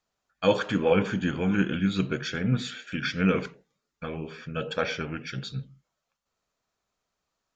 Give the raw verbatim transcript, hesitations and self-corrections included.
Auch die Wahl für die Rolle Elizabeth James fiel schnell auf auf Natasha Richardson.